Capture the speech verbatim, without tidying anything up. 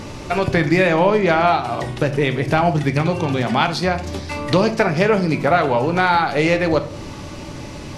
El día de hoy ya este, estábamos platicando con doña Marcia, dos extranjeros en Nicaragua, una, ella es de Guatemala.